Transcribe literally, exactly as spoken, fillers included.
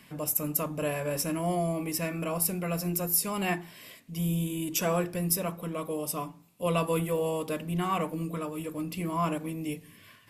abbastanza breve, se no mi sembra, ho sempre la sensazione di, cioè ho il pensiero a quella cosa, o la voglio terminare o comunque la voglio continuare, quindi